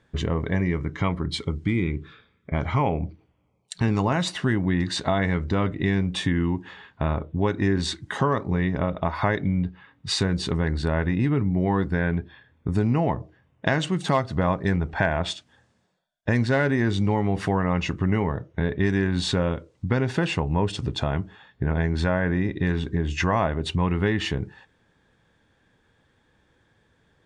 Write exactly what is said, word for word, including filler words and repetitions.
of any of the comforts of being at home. And in the last three weeks, I have dug into uh, what is currently a, a heightened sense of anxiety, even more than the norm. As we've talked about in the past, anxiety is normal for an entrepreneur. It is uh, beneficial most of the time. You know, anxiety is, is drive, it's motivation.